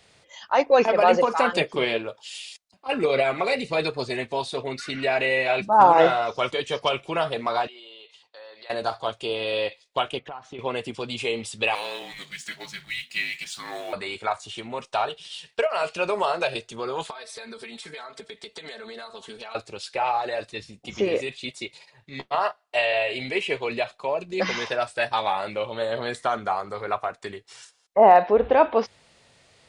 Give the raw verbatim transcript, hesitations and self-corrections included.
Hai qualche Eh, ma base l'importante è funky? quello. Allora, magari poi dopo se ne posso consigliare Vai. alcuna, qualche- c'è qualcuna che magari eh, viene da qualche, qualche classicone tipo di James Brown, queste cose qui che, che sono dei classici immortali. Però un'altra domanda che ti volevo fare, essendo principiante, perché te mi hai nominato più che altro scale, altri si- tipi di Sì. esercizi, ma eh, invece con gli accordi come te la stai cavando? Come, come sta andando quella parte lì? Eh, purtroppo